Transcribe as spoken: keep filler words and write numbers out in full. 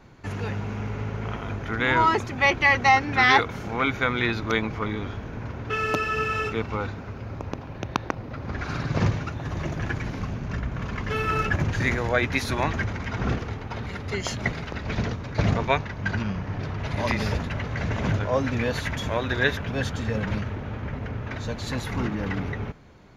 It's good. Uh, today, most better than today math. Whole family is going for your paper. It is Subham. It is. Papa? Mm. All, it the is. all the best. All the best. Best journey. Successful journey.